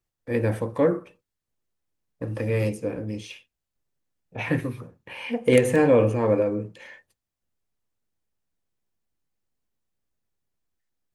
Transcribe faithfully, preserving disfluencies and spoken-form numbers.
ايه ده فكرت؟ انت جاهز بقى ماشي. هي سهلة ولا صعبة الأول؟